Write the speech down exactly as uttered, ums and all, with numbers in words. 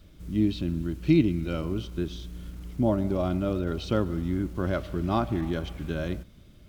use in repeating those this morning, though I know there are several of you who perhaps were not here yesterday.